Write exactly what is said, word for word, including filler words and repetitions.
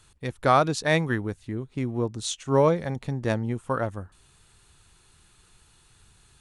If God is angry with you, he will destroy and condemn you forever.